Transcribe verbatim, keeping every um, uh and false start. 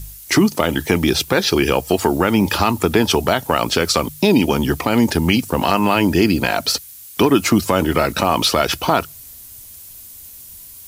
TruthFinder can be especially helpful for running confidential background checks on anyone you're planning to meet from online dating apps. Go to truthfinder dot com slash pod.